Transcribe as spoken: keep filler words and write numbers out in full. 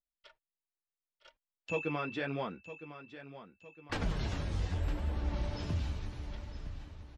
Pokemon Gen one. Pokemon Gen one. Pokemon.